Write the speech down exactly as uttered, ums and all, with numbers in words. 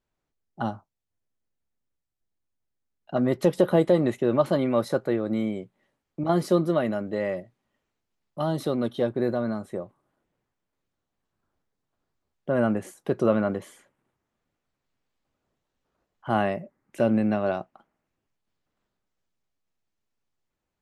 あ、あ、めちゃくちゃ買いたいんですけど、まさに今おっしゃったように、マンション住まいなんで、マンションの規約でダメなんですよ。ダメなんです。ペットダメなんです。はい。残念ながら。